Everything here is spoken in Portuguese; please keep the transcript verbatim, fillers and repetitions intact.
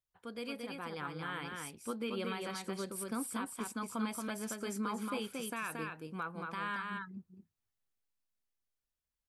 Poderia, poderia trabalhar, trabalhar mais? mais? Poderia, poderia, mas acho que eu vou descansar, porque senão eu começo a fazer as coisas mal feitas, sabe? Com má vontade.